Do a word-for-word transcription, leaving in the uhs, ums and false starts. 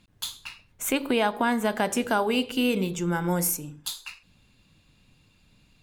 Siku ya kwanza katika wiki ni Jumamosi.